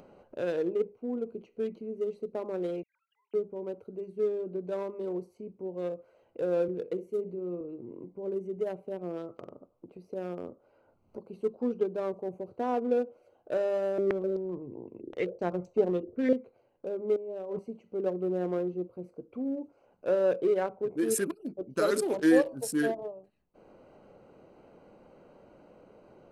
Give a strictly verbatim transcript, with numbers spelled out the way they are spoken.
euh, les poules que tu peux utiliser, je sais pas moi, les pour mettre des œufs dedans, mais aussi pour euh, euh, essayer de, pour les aider à faire un, un tu sais, un, pour qu'ils se couchent dedans confortable, euh, et que ça respire le truc. Euh, mais euh, aussi tu peux leur donner à manger presque tout. Euh, et à Mais côté, c'est bon, tu t'as as des raison. Et rapports pour c'est faire. euh,